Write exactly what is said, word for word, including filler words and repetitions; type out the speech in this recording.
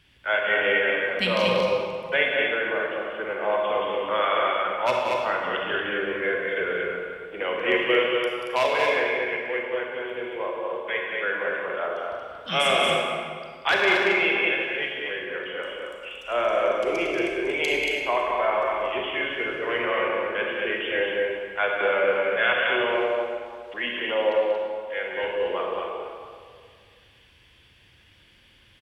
And thank so, you. Thank you very much. It's been an awesome, uh, awesome time to hear you and to, you know, be able to call in and voice my opinion as well. So thank you very much for that. Awesome. Uh, I think we need an education radio show. Uh, we need to we need to talk about the issues that are going on in education at the national, regional, and local level.